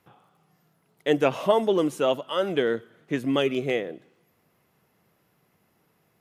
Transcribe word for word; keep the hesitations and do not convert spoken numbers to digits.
and to humble himself under his mighty hand.